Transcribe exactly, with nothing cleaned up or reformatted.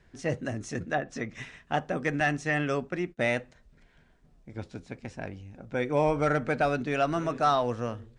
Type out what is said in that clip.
现男生男生hasta que dansen lo pripet. E questo ciò che sai. Poi oh per repetavo in la mamma causa.